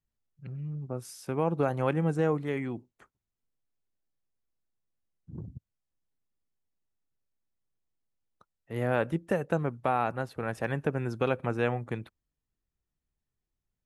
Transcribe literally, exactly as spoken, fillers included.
مم، بس برضه يعني هو ليه مزايا وليه عيوب. هي دي بتعتمد بقى على ناس وناس، يعني انت بالنسبة لك مزايا ممكن تكون.